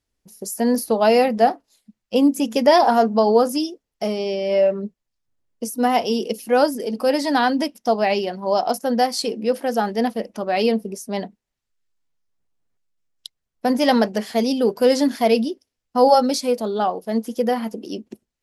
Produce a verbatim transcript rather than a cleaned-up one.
في السن الصغير ده، انتي كده هتبوظي آم، اسمها ايه، افراز الكولاجين عندك طبيعيا. هو اصلا ده شيء بيفرز عندنا في طبيعيا في جسمنا. فانتي لما تدخلي له كولاجين خارجي هو مش هيطلعه، فانتي كده هتبقي